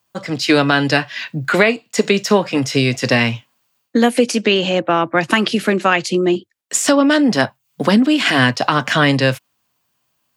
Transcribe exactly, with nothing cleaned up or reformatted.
Welcome to you, Amanda. Great to be talking to you today. Lovely to be here, Barbara. Thank you for inviting me. So, Amanda, when we had our kind of